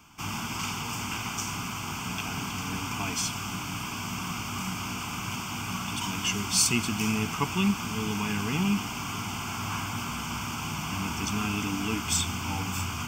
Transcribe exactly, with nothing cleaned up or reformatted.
In place. Just make sure it's seated in there properly all the way around, and that there's no little loops of